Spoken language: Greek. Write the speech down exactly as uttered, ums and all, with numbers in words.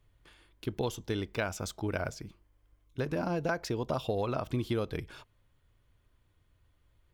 Και πόσο τελικά σας κουράζει. Λέτε, α, εντάξει, εγώ τα έχω όλα, αυτή είναι η χειρότερη.